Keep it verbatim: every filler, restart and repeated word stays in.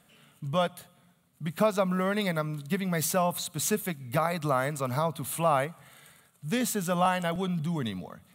But because I'm learning and I'm giving myself specific guidelines on how to fly, this is a line I wouldn't do anymore.